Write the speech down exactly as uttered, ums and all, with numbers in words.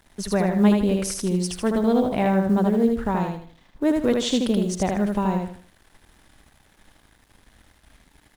where might be excused for the little air of motherly pride with which she gazed at her five.